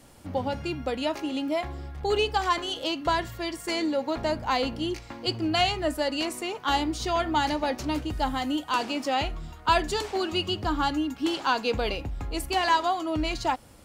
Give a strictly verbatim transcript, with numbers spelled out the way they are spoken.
बहुत ही बढ़िया फीलिंग है। पूरी कहानी एक बार फिर से लोगों तक आएगी एक नए नजरिए से। आई एम श्योर मानव अर्चना की कहानी आगे जाए, अर्जुन पूर्वी की कहानी भी आगे बढ़े। इसके अलावा उन्होंने